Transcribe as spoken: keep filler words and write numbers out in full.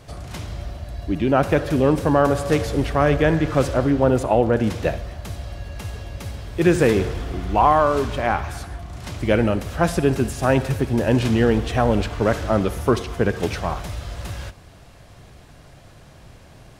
We do not get to learn from our mistakes and try again because everyone is already dead. It is a large ask to get an unprecedented scientific and engineering challenge correct on the first critical try.